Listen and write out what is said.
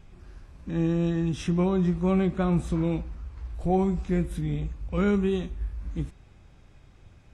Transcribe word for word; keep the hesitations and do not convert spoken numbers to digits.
えー、死亡事故に関する合議決議及び